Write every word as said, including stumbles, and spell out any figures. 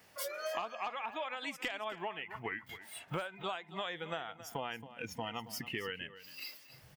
I, I, I thought I'd at least get an ironic whoop, but like not even that. It's fine. It's fine. I'm secure in it.